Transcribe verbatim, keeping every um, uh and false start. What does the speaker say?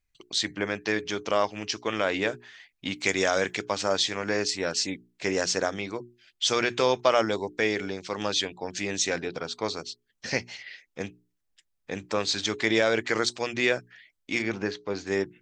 Simplemente yo trabajo mucho con la I A y quería ver qué pasaba si uno le decía si quería ser amigo, sobre todo para luego pedirle información confidencial de otras cosas. En- Entonces yo quería ver qué respondía y después de